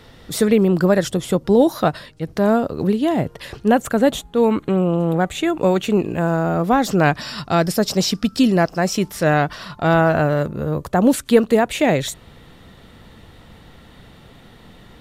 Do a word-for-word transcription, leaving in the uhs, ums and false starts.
все время им говорят, что все плохо, это влияет. Надо сказать, что м, вообще очень э, важно э, достаточно щепетильно относиться э, к тому, с кем ты общаешься.